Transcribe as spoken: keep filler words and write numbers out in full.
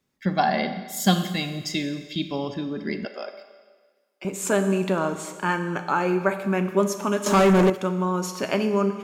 provide something to people who would read the book. It certainly does, and I recommend Once Upon a Time I Lived on Mars to anyone